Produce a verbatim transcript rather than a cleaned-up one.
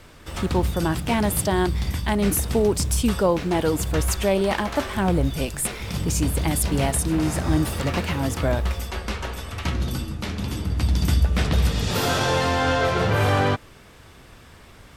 People from Afghanistan, and in sport, two gold medals for Australia at the Paralympics. This is S B S News, I'm Philippa Carisbrook.